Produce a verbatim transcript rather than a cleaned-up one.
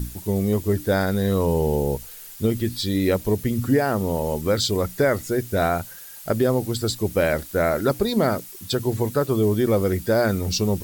con un mio coetaneo, noi che ci appropinquiamo verso la terza età, abbiamo questa scoperta. La prima ci ha confortato, devo dire la verità, non sono